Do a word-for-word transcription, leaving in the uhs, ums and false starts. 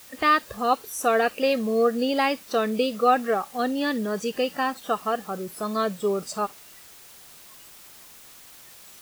एउटा थप सडकले मोर्नीलाई चण्डीगढ र अन्य नजिकैका शहरहरूसँग जोड्छ।